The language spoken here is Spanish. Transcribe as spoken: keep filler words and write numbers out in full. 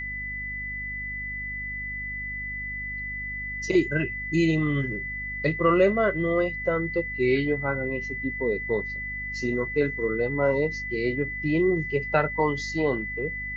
Sí, re- y mm, el problema no es tanto que ellos hagan ese tipo de cosas, sino que el problema es que ellos tienen que estar conscientes